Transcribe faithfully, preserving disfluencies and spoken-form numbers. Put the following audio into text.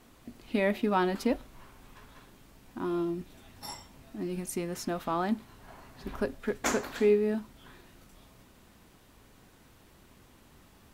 here if you wanted to. Um, and you can see the snow falling. So click, quick preview.